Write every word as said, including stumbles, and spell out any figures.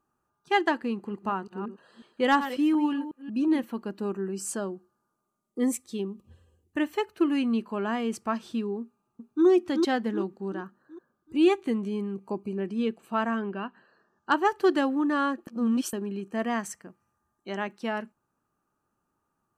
chiar dacă inculpatul era fiul binefăcătorului său. În schimb, prefectul lui Nicolae Spahiu nu-i tăcea deloc gura. Prieten din copilărie cu Faranga, avea totdeauna un listă militarească. Era chiar